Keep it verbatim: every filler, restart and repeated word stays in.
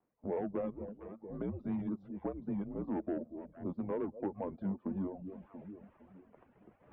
Well, that Mimsy is flimsy and miserable. There's another portmanteau for you.